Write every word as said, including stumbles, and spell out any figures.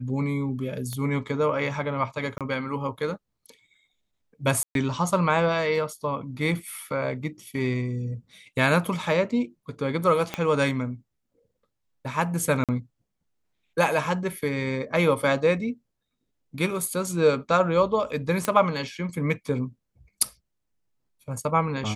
بيحبوني وبيعزوني وكده، واي حاجه انا محتاجها كانوا بيعملوها وكده. بس اللي حصل معايا بقى ايه يا اسطى، جه في جيت في يعني انا طول حياتي كنت بجيب درجات حلوه دايما لحد ثانوي. لا لحد في ايوه في اعدادي. جه الاستاذ بتاع الرياضه اداني سبعة من عشرين في الميد ترم. فسبعة من